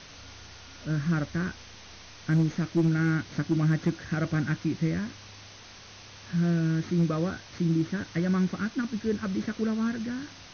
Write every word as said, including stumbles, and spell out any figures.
e, harta anu sakumna sakumaha ceuk harapan aki teh ya e, sing bawa sing bisa aya manfaatna pikeun abdi sakulawarga.